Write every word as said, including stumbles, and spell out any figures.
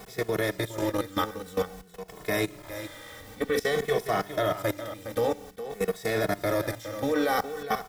se vorrebbe solo il manzo, ok? Io per esempio faccio, allora fai il trito, e lo sei una carota e cipolla,